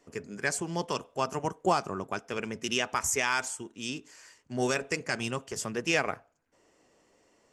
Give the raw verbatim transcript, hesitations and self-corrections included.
porque tendrías un motor cuatro por cuatro, lo cual te permitiría pasear su, y moverte en caminos que son de tierra.